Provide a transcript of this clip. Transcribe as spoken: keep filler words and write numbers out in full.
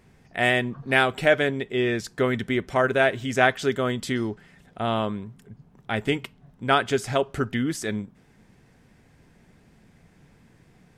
And now Kevin is going to be a part of that. He's actually going to, um, I think, not just help produce and